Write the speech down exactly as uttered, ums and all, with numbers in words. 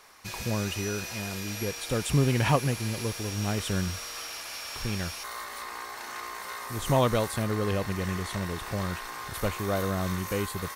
corners here, and we get start smoothing it out, making it look a little nicer and cleaner. The smaller belt sander really helped me get into some of those corners, especially right around the base of the